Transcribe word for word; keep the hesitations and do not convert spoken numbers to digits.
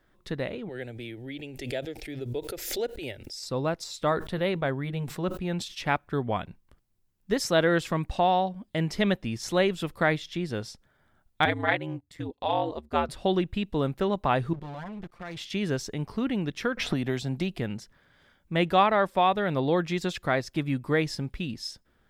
Today, we're going to be reading together through the book of Philippians. So let's start today by reading Philippians chapter one. This letter is from Paul and Timothy, slaves of Christ Jesus. I am writing to all of God's holy people in Philippi who belong to Christ Jesus, including the church leaders and deacons. May God our Father and the Lord Jesus Christ give you grace and peace.